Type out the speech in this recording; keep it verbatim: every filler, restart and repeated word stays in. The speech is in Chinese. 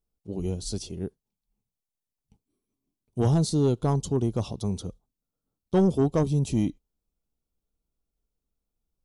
五月十七日，武汉市刚出了一个好政策，东湖高新区